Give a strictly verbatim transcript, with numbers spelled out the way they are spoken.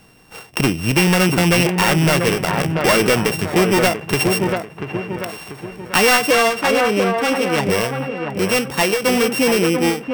그리고 이백만 원 상당의 안마자를 월간 베스트 후보가 됐습니다. 안녕하세요. 사장님 천식이요. 요즘 반려동물 키우는 일구